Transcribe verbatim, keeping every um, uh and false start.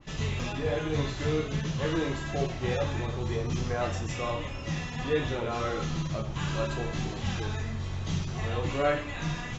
Yeah, everything's good. Everything's torqued out, like all the engine mounts and stuff. The engine, I know, I, I talked to it. They all great.